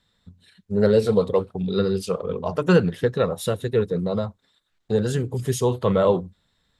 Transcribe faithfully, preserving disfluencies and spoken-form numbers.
ان انا لازم اضربهم، ان انا لازم اعملهم. اعتقد ان الفكره نفسها فكره ان انا ان لازم يكون في سلطه معاهم.